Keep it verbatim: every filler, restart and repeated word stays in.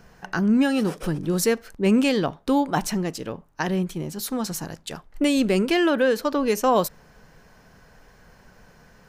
악명이 높은 요세프 맹겔러도 마찬가지로 아르헨티나에서 숨어서 살았죠. 근데 이 맹겔러를 서독에서